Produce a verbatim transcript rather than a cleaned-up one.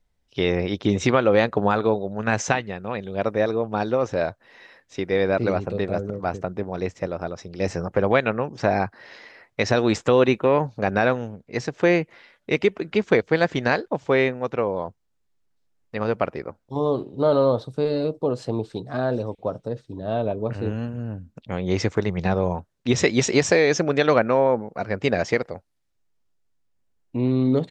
Que, y que encima lo vean como algo, como una hazaña, ¿no? En lugar de algo malo, o sea, sí debe darle Sí, bastante, bast- totalmente. bastante molestia a los, a los ingleses, ¿no? Pero bueno, ¿no? O sea, es algo histórico, ganaron, ese fue, eh, ¿qué, qué fue? ¿Fue en la final o fue en otro, en otro partido? No, no, no, no, eso fue por semifinales o cuartos de final, algo así. Mm, no, y ahí se fue eliminado. Y ese, y ese, y ese, ese mundial lo ganó Argentina, ¿cierto? Mm, No